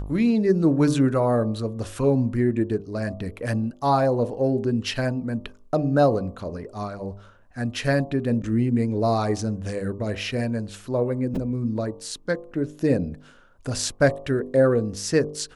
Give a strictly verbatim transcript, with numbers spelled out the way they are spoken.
Green in the wizard arms of the foam-bearded Atlantic, an isle of old enchantment, a melancholy isle, enchanted and dreaming lies, and there, by Shannon's flowing in the moonlight, spectre thin, the spectre Erin sits,